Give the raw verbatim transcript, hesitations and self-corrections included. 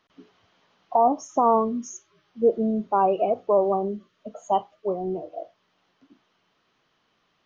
All songs written by Ed Roland, except where noted.